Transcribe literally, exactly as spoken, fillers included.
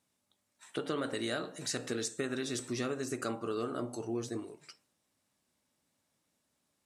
Tot el material, excepte les pedres, es pujava des de Camprodon amb corrues de muls.